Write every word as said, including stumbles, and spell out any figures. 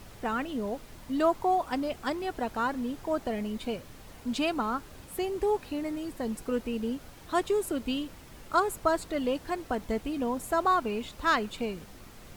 પ્રાણીઓ, લોકો અને અન્ય પ્રકારની કોતરણી છે, જેમાં સિંધુ ખીણની સંસ્કૃતિની હજુ સુધી અસ્પષ્ટ લેખન પદ્ધતિનો સમાવેશ થાય છે.